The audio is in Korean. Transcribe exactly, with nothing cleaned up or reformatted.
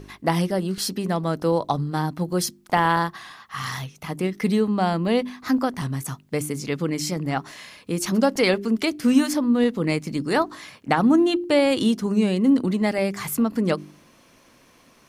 나이가 육십이 넘어도 엄마 보고 싶다. 아, 다들 그리운 마음을 한껏 담아서 메시지를 보내주셨네요. 이 정답자 열 분께 두유 선물 보내드리고요. 나뭇잎의 이 동요에는 우리나라의 가슴 아픈 역